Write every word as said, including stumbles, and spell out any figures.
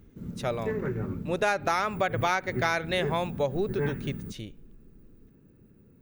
छलहुँ, मुदा दाम बढ़बाक कारणे हम बहुत दुखित छी।